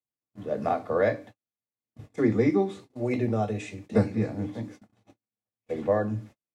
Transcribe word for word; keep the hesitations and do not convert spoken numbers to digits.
Is that not correct? Three legals? We do not issue T. Yeah, I think so. Beg your pardon?